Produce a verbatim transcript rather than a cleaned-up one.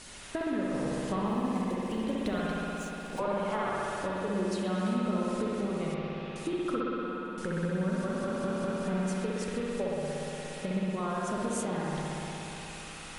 Thunderbolt falling at the feet of Dantes, or hell opened its yawning gulf before him. He could have been more transfixed before than he was of the sound.